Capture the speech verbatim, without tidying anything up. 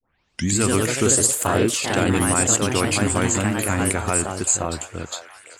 Dieser Rückschluss ist falsch, da in den meisten deutschen Häusern kein Gehalt bezahlt wird.